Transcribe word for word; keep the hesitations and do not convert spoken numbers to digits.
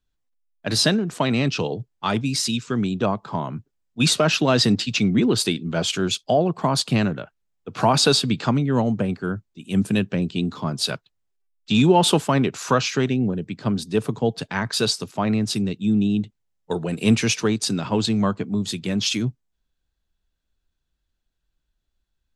At Ascendant Financial, I V C for me dot com, we specialize in teaching real estate investors all across Canada the process of becoming your own banker, the infinite banking concept. Do you also find it frustrating when it becomes difficult to access the financing that you need, or when interest rates in the housing market moves against you?